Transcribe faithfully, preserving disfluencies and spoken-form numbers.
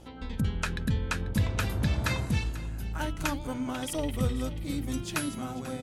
I compromise, overlook, even change my way.